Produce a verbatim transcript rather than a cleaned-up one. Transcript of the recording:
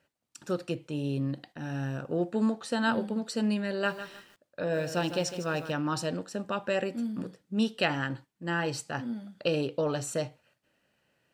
tutkittiin äh, uupumuksena, mm. uupumuksen nimellä. Äh, sain keskivaikean masennuksen paperit, mm. mutta mikään näistä mm. ei ole se